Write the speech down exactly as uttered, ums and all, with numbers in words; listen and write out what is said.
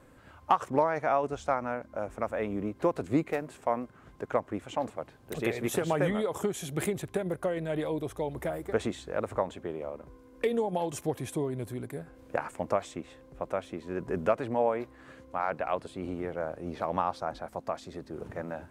Acht belangrijke auto's staan er uh, vanaf één juli tot het weekend van de Grand Prix van Zandvoort. Dus, okay, dus zeg maar juli, augustus, begin september kan je naar die auto's komen kijken? Precies, de hele vakantieperiode. Enorme autosporthistorie natuurlijk, hè? Ja, fantastisch. Fantastisch. Dat is mooi. Maar de auto's die hier, hier allemaal staan zijn fantastisch natuurlijk. En uh,